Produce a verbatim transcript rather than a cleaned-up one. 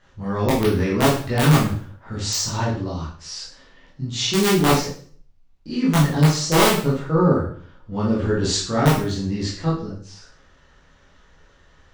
Moreover, they let down her side locks, and she was even as saith of her one of her describers in these couplets.